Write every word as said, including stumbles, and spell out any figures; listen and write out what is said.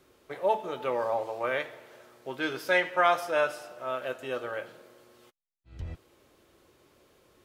We open the door all the way. We'll do the same process uh, at the other end.